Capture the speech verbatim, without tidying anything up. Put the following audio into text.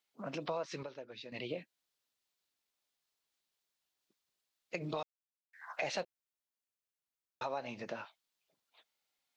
मतलब बहुत सिंपल सा क्वेश्चन है, ठीक है। एक बहुत ऐसा हवा नहीं देता।